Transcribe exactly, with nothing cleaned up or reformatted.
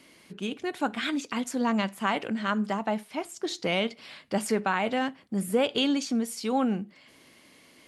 Begegnet vor gar nicht allzu langer Zeit und haben dabei festgestellt, dass wir beide eine sehr ähnliche Mission